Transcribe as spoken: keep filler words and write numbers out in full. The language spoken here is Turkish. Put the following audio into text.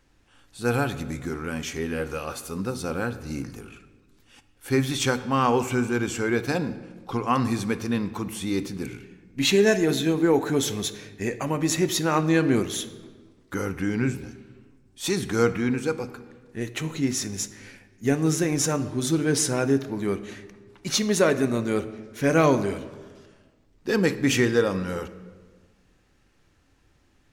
Zarar gibi görülen şeyler de aslında zarar değildir. Fevzi Çakmak'a o sözleri söyleten Kur'an hizmetinin kutsiyetidir. Bir şeyler yazıyor ve okuyorsunuz e, ama biz hepsini anlayamıyoruz. Gördüğünüz ne? Siz gördüğünüze bakın. E, çok iyisiniz. Yanınızda insan huzur ve saadet buluyor. İçimiz aydınlanıyor, ferah oluyor. Demek bir şeyler anlıyor.